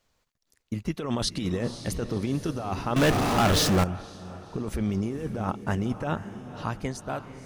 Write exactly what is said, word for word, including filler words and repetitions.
Il titolo maschile è stato vinto da Ahmed Arslan, quello femminile da Anita Hackensack